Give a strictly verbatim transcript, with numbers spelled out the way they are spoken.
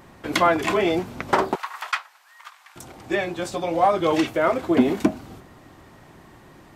and find the queen. Then just a little while ago we found the queen.